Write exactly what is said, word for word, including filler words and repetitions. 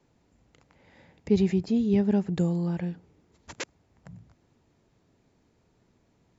переведи евро в доллары